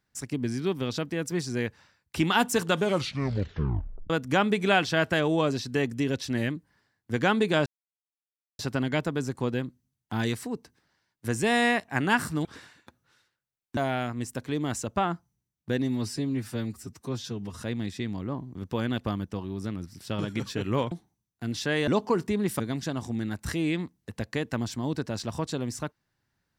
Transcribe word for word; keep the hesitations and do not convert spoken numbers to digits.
משחקים בזיזות, ורשמתי לעצמי שזה כמעט צריך לדבר על שניהם. זאת אומרת, גם בגלל שהיה את האירוע הזה שדי הגדיר את שניהם, וגם בגלל שאתה נגעת בזה קודם, העייפות. וזה, אנחנו, מסתכלים מהספה, בין אם עושים לפעמים קצת כושר בחיים האישיים או לא, ופה אין הפעם את אורי אוזן, אז אפשר להגיד שלא. אנשי לא קולטים לפעמים, גם כשאנחנו מנתחים את הקטע, המשמעות, את ההשלכות של המשחק,